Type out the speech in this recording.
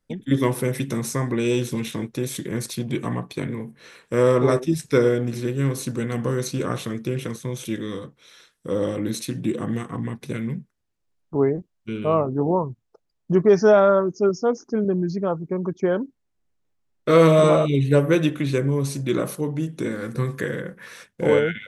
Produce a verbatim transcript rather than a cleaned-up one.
Ils ont fait un feat ensemble et ils ont chanté sur un style de Amapiano. Euh, Ouais. l'artiste euh, nigérien aussi, Burna Boy aussi, a chanté une chanson sur euh, euh, le style de Ama, Amapiano. Oui. Ah, Et, je vois. Du coup, c'est euh, c'est ça le style de musique africaine que tu aimes? euh, Bah, j'avais dit que j'aimais aussi de l'afrobeat, euh, donc euh, euh, oui.